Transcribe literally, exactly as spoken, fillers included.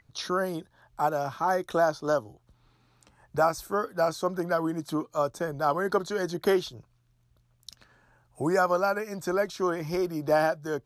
trained at a high class level. That's for, that's something that we need to attend. Now, when it comes to education, we have a lot of intellectuals in Haiti that have the